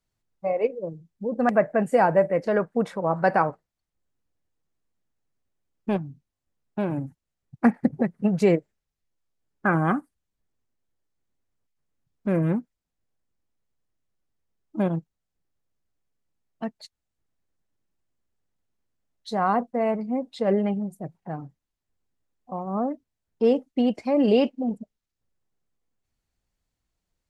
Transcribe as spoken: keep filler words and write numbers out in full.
Very good, वो तुम्हारे बचपन से आदत है। चलो पूछो, आप बताओ। हम्म। हम्म। जी। हाँ। हम्म। हम्म। अच्छा। चार पैर है, चल नहीं सकता, और एक पीठ है, लेट नहीं सकता।